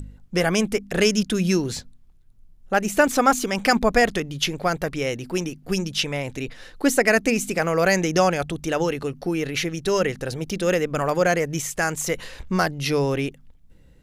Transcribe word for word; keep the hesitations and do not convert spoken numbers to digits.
veramente ready to use. La distanza massima in campo aperto è di cinquanta piedi, quindi quindici metri. Questa caratteristica non lo rende idoneo a tutti i lavori con cui il ricevitore e il trasmettitore debbano lavorare a distanze maggiori.